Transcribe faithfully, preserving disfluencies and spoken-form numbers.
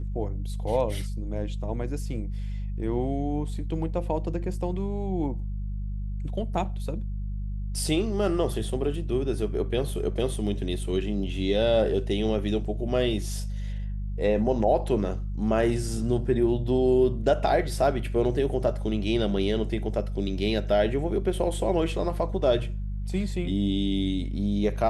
pô, escola, ensino médio e tal, mas assim, eu sinto muita falta da questão do, do contato, sabe? Sim, mano, não, sem sombra de dúvidas. Eu, eu penso, eu penso muito nisso. Hoje em dia eu tenho uma vida um pouco mais é, monótona, mas no período da tarde, sabe? Tipo, eu não tenho contato com ninguém na manhã, não tenho contato com ninguém à tarde. Eu vou ver o pessoal só à noite lá na faculdade. Sim, sim. E, e acaba